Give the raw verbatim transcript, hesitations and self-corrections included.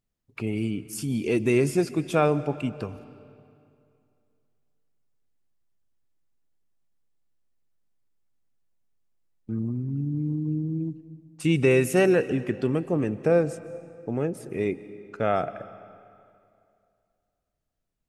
Ok, sí, eh, de ese he escuchado un poquito. Mm, sí, de ese el, el que tú me comentas, ¿cómo es? Eh, ca-